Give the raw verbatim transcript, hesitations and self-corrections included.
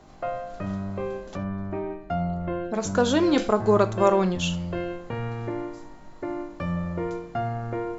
Расскажи мне про город Воронеж.